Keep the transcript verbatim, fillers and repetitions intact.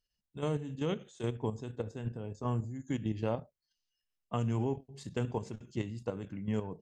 Non, je dirais que c'est un concept assez intéressant vu que déjà, en Europe, c'est un concept qui existe avec l'Union européenne.